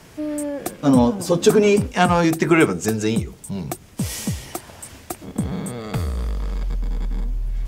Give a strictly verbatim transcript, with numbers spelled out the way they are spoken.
あの率直にあの言ってくれれば全然いいよ。うん。